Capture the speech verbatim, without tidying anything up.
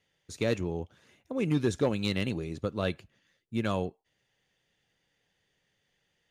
schedule, and we knew this going in anyways, but like, you know,